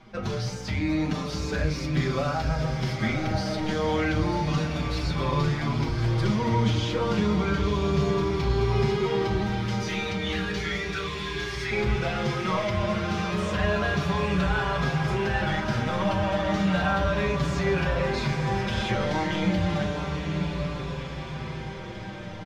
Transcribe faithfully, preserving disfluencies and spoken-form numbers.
Постійно все співав, пісню улюблену свою, ту, що люблю. Тім, як віду всім давно, це не фундамент, не вікно, навіть ці речі, що в ній.